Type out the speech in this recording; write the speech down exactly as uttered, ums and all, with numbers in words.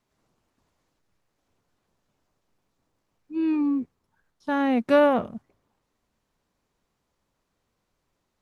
อืมใช่ก็